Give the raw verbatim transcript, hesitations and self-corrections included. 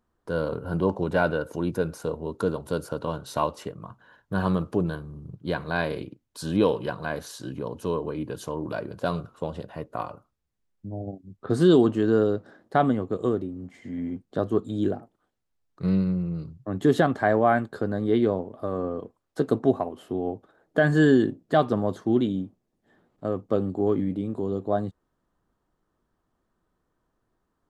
的很多国家的福利政策或各种政策都很烧钱嘛，那他们不能仰赖只有仰赖石油作为唯一的收入来源，这样风险太大了。哦，可是我觉得他们有个恶邻居叫做伊朗。嗯，嗯，就像台湾可能也有，呃，这个不好说，但是要怎么处理，呃，本国与邻国的关系？